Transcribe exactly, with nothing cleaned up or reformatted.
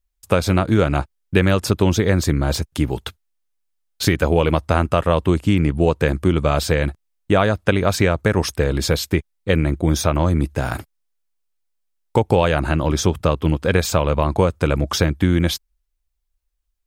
Vastaisena yönä Demeltsa tunsi ensimmäiset kivut. Siitä huolimatta hän tarrautui kiinni vuoteen pylvääseen ja ajatteli asiaa perusteellisesti ennen kuin sanoi mitään. Koko ajan hän oli suhtautunut edessä olevaan koettelemukseen tyynesti